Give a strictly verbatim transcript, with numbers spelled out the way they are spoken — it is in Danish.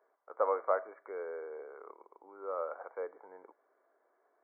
Og der var vi faktisk øh, ude og have fat i sådan en